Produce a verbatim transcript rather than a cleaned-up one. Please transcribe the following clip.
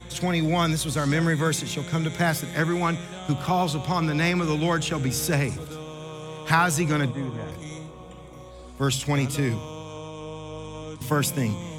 twenty-one, this was our memory verse. It shall come to pass that everyone who calls upon the name of the Lord shall be saved. How is he gonna do that? Verse twenty-two, first thing,